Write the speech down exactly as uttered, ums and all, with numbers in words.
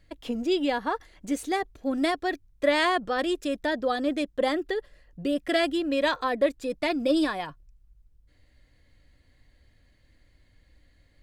में खिंझी गेआ हा जिसलै फोनै पर त्रै बारी चेता दोआने दे परैंत्त बेकरै गी मेरा आर्डर चेतै नेईं आया।